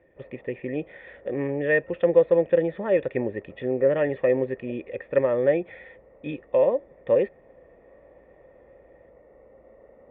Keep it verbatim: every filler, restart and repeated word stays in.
w tej chwili, że puszczam go osobom, które nie słuchają takiej muzyki, czyli generalnie słuchają muzyki ekstremalnej i o, to jest